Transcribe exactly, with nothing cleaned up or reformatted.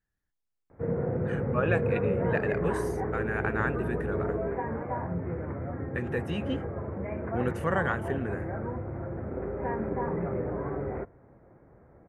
بقول لك ايه، لا لا، بص، انا انا عندي فكره بقى. انت تيجي ونتفرج على الفيلم ده.